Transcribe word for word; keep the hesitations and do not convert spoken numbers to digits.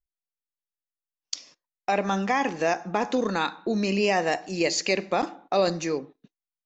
Ermengarda va tornar humiliada i esquerpa a l'Anjou.